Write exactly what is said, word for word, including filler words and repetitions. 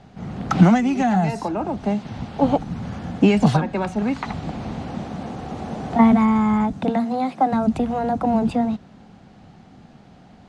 No me digas. ¿Cambia de color o qué? ¿Y eso o para sea... qué va a servir? Para que los niños con autismo no convulsionen.